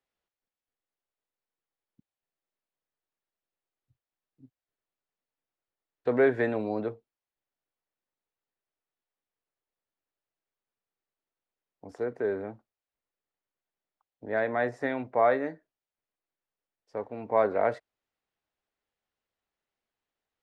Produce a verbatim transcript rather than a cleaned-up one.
Sobreviver no mundo. Com certeza. E aí, mas sem um pai, né? Só com um padrasto.